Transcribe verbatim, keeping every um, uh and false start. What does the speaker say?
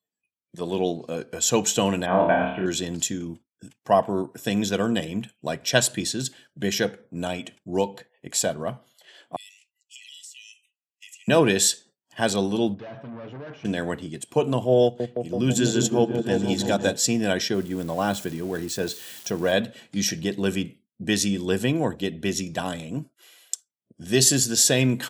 the little uh, soapstone and alabasters into proper things that are named, like chess pieces, bishop, knight, rook, et cetera. Um, if you notice, has a little death and resurrection there when he gets put in the hole, he loses his hope, but then he's got that scene that I showed you in the last video where he says to Red, you should get livy, busy living or get busy dying. This is the same kind